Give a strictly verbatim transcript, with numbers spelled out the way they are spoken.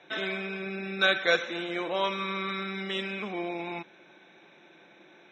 إن كثيرا منهم